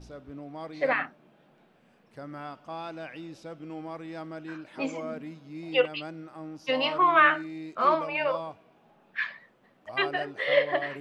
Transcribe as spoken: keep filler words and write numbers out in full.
ابن مريم 是吧？ كما قال عيسى ابن مريم للحواريين من أنصاري إلى الله قال الحواريون